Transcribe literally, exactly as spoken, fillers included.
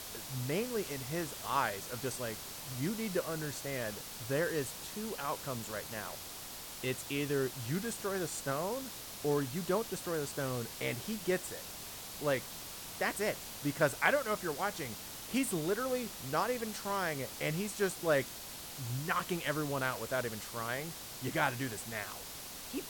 mainly in his eyes of just like, you need to understand there is two outcomes right now. It's either you destroy the stone or you don't destroy the stone, and he gets it. Like, that's it. Because I don't know if you're watching, he's literally not even trying, and he's just like knocking everyone out without even trying. You got to do this now. He